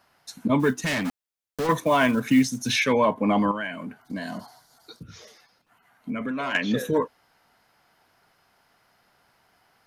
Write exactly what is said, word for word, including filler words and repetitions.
Number ten. Fourth line refuses to show up when I'm around now. Number nine. The four.